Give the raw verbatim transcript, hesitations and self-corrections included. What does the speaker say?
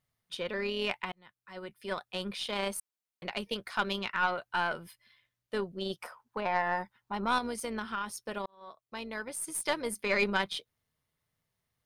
jittery and I would feel anxious. And I think coming out of the week where my mom was in the hospital, my nervous system is very much